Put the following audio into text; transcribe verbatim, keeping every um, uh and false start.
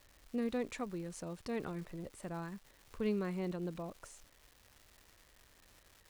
"No, don't trouble yourself, don't open it," said I, putting my hand on the box.